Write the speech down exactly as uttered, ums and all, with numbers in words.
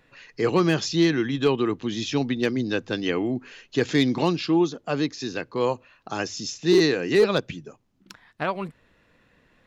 et remercier le leader de l'opposition, Binyamin Netanyahou, qui a fait une grande chose avec ces accords, a insisté Yair Lapid. Alors on